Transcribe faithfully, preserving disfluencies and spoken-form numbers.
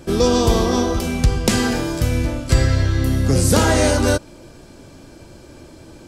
Lord, 'cause I am